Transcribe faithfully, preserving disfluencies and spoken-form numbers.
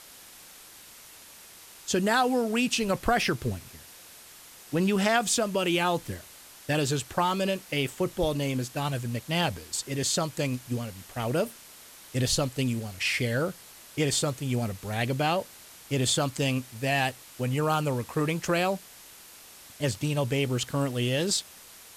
So now we're reaching a pressure point here. When you have somebody out there that is as prominent a football name as Donovan McNabb is, it is something you want to be proud of. It is something you want to share. It is something you want to brag about. It is something that when you're on the recruiting trail, as Dino Babers currently is,